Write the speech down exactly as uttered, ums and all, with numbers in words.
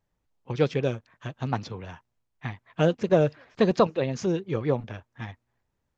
我就觉得很很满足了，哎，而这个这个重点也是有用的，哎。